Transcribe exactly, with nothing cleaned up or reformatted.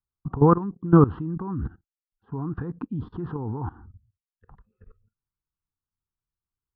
på rundt nødsiden på han, så han fikk ikke sove.